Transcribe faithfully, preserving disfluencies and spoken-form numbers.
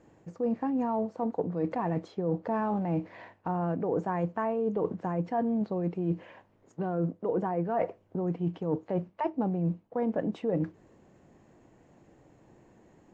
swing khác nhau, xong cộng với cả là chiều cao này, ờ, độ dài tay, độ dài chân, rồi thì ờ, độ dài gậy, rồi thì kiểu cái cách mà mình quen vận chuyển